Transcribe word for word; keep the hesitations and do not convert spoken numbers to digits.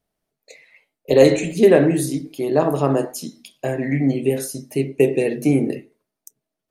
Elle a étudié la musique et l'art dramatique à l'université Pepperdine.